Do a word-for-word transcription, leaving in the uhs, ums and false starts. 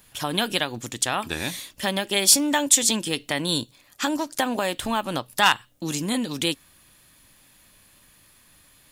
변혁이라고 부르죠. 네. 변혁의 신당 추진 기획단이 한국당과의 통합은 없다. 우리는 우리의